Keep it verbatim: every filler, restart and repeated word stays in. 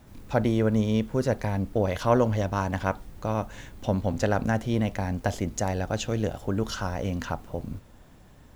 พอดีวันนี้ผู้จัดการป่วยเข้าโรงพยาบาลนะครับก็ผมผมจะรับหน้าที่ในการตัดสินใจแล้วก็ช่วยเหลือคุณลูกค้าเองครับผม